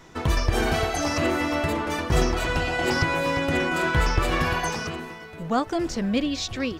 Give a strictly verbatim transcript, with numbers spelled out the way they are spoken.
Welcome to Mitty Street,